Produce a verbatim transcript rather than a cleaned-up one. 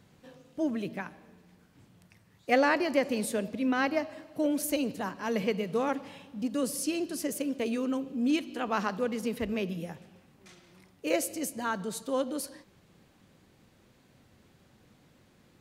pública. El área de atención primaria concentra alrededor de doscientos sesenta y uno mil trabajadores de enfermería. Estes dados todos